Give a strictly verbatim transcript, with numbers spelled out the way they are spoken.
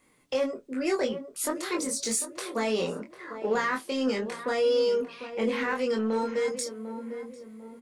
And really, sometimes it's just playing, laughing and playing and having a moment